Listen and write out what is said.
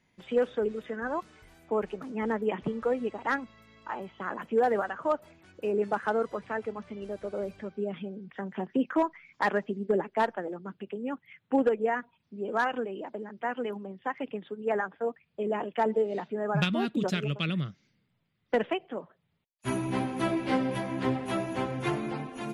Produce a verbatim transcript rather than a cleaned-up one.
ansioso, ilusionado, porque mañana, día cinco, llegarán a, esa, a la ciudad de Badajoz. El embajador postal que hemos tenido todos estos días en San Francisco ha recibido la carta de los más pequeños, pudo ya llevarle y adelantarle un mensaje que en su día lanzó el alcalde de la ciudad de Badajoz. Vamos a escucharlo, Paloma. Perfecto.